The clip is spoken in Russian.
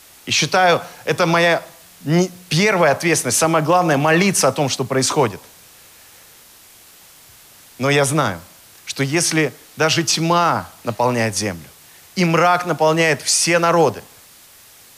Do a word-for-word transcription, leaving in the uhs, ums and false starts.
И считаю, это моя первая ответственность, самое главное, молиться о том, что происходит. Но я знаю, что если даже тьма наполняет землю, и мрак наполняет все народы,